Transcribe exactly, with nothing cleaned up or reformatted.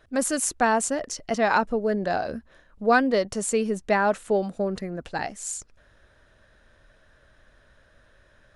Missus Sparsit, at her upper window, wondered to see his bowed form haunting the place.